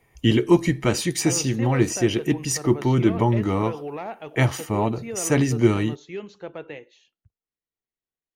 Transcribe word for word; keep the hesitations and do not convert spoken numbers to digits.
Il occupa successivement les sièges épiscopaux de Bangor, Hereford, Salisbury.